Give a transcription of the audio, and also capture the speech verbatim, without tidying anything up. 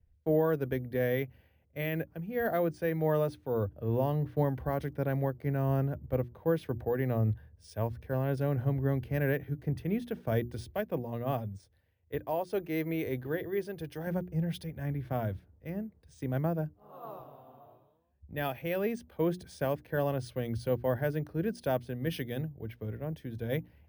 for the big day. And I'm here, I would say, more or less for a long form project that I'm working on, but of course, reporting on South Carolina's own homegrown candidate who continues to fight despite the long odds. It also gave me a great reason to drive up Interstate ninety-five and to see my mother. Now, Haley's post-South Carolina swing so far has included stops in Michigan, which voted on Tuesday,